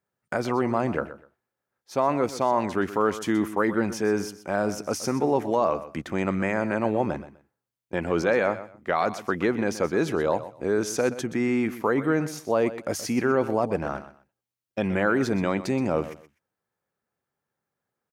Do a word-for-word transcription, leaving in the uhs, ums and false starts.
As a reminder, Song of Songs refers to fragrances as a symbol of love between a man and a woman. In Hosea, God's forgiveness of Israel is said to be fragrance like a cedar of Lebanon, and Mary's anointing of